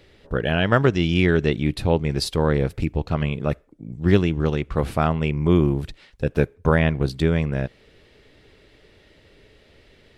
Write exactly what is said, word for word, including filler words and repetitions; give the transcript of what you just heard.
And I remember the year that you told me the story of people coming, like really, really profoundly moved that the brand was doing that.